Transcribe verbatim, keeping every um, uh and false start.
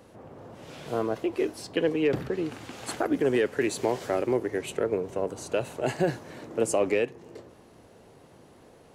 Um, I think it's going to be a pretty, it's probably going to be a pretty small crowd. I'm over here struggling with all this stuff, but it's all good.